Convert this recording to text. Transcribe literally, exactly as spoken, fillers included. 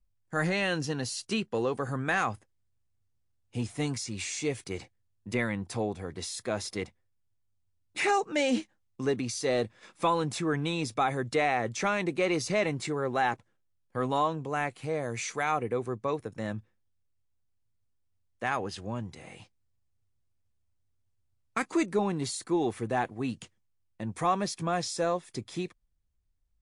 her hands in a steeple over her mouth. "He thinks he's shifted," Darren told her, disgusted. "Help me," Libby said, falling to her knees by her dad, trying to get his head into her lap, her long black hair shrouded over both of them. That was one day. I quit going to school for that week and promised myself to keep